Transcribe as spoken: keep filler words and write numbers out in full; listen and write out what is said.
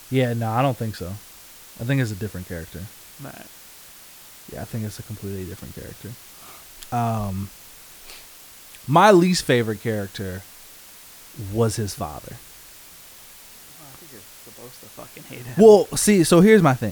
Yeah, no, I don't think so. I think it's a different character. Right. Yeah, I think it's a completely different character. Um, my least favorite character was his father. Oh, I think you're supposed to fucking hate him. Well, see, so here's my thing.